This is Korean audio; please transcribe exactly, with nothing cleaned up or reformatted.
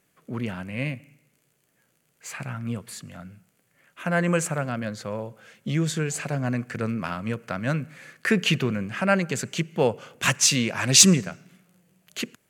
우리 안에 사랑이 없으면, 하나님을 사랑하면서 이웃을 사랑하는 그런 마음이 없다면 그 기도는 하나님께서 기뻐 받지 않으십니다.